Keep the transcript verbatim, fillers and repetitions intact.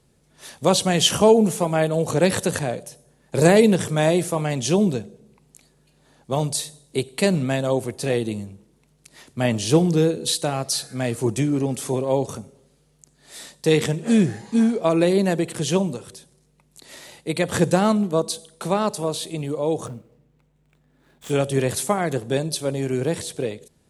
Was mij schoon van mijn ongerechtigheid. Reinig mij van mijn zonde. Want ik ken mijn overtredingen. Mijn zonde staat mij voortdurend voor ogen. Tegen u, u alleen heb ik gezondigd. Ik heb gedaan wat kwaad was in uw ogen. Zodat u rechtvaardig bent wanneer u recht spreekt.